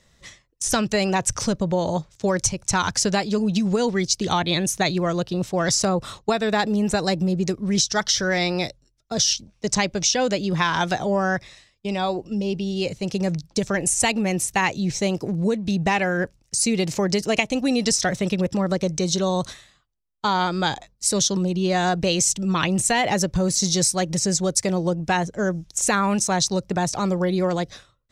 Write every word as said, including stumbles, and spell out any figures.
something that's clippable for TikTok so that you you will reach the audience that you are looking for. So whether that means that like maybe the restructuring a sh- the type of show that you have, or, you know, maybe thinking of different segments that you think would be better suited for, dig- like, I think we need to start thinking with more of like a digital um, social media based mindset, as opposed to just like, this is what's going to look best or sound slash look the best on the radio, or like